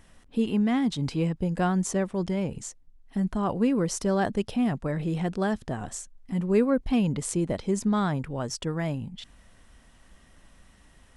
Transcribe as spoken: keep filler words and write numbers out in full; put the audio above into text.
He imagined he had been gone several days, and thought we were still at the camp where he had left us, and we were pained to see that his mind was deranged.